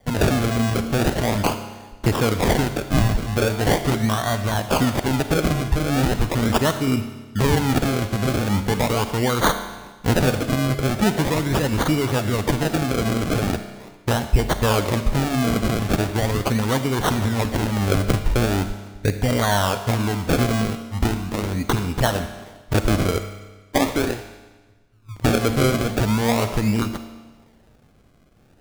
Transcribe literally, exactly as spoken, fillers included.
Kevin.